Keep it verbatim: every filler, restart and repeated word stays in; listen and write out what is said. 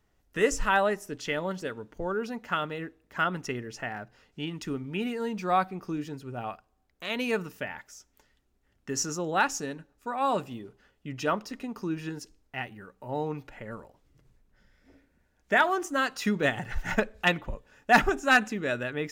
This highlights the challenge that reporters and commentators have, needing to immediately draw conclusions without any of the facts. This is a lesson for all of you. You jump to conclusions at your own peril. That one's not too bad. End quote. That one's not too bad. That makes